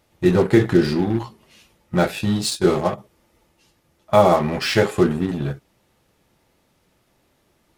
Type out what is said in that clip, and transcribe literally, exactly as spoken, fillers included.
Et dans quelques jours, ma fille sera... Ah, mon cher Folleville!